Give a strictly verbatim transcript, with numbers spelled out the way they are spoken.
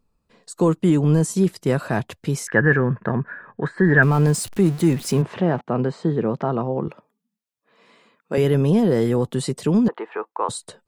Skorpionens giftiga stjärt piskade runt dem och syramannen spydde ut sin frätande syra åt alla håll. Vad är det med dig? Åt du citroner till frukost?